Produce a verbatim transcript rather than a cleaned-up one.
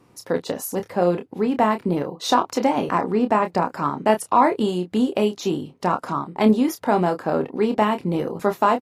purchase with code REBAGNEW. Shop today at rebag dot com. That's R E B A G dot com and use promo code REBAGNEW for five